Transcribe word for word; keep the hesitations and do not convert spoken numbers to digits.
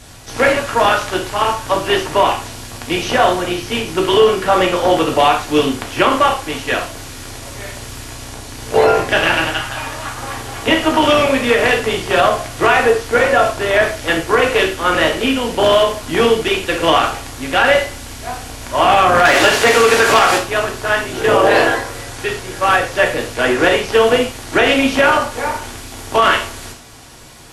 straight across the top of this box. Michel, when he sees the balloon coming over the box, will jump up, Michel. Hit the balloon with your head, Michel. Drive it straight up there and break it on that needle ball. You'll beat the clock. You got it? Yep. All right, let's take a look at the clock and see how much time Michel has. fifty-five seconds. Are you ready, Sylvie? Ready, Michel? Yeah. Fine.